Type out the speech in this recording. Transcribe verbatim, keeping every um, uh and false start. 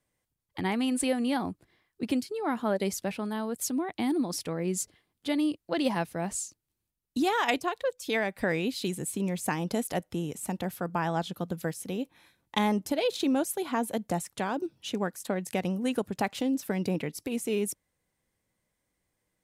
And I'm Ainsley O'Neill. We continue our holiday special now with some more animal stories. Jenny, what do you have for us? Yeah, I talked with Tiara Curry. She's a senior scientist at the Center for Biological Diversity. And today she mostly has a desk job. She works towards getting legal protections for endangered species.